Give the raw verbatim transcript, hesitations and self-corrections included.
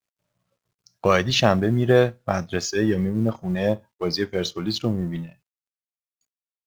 قائدی شنبه میره مدرسه یا میمونه خونه بازی پرسپولیس رو میبینه؟